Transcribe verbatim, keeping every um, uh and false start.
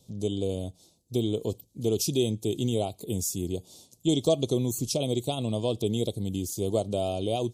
del, del, dell'Occidente in Iraq e in Siria. Io ricordo che un ufficiale americano una volta in Iraq mi disse: guarda, le auto